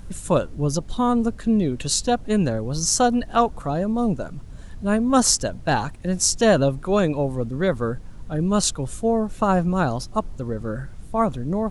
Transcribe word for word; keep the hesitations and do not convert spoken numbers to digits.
My foot was upon the canoe to step in there was a sudden outcry among them, and I must step back, and instead of going over the river, I must go four or five miles up the river, farther north.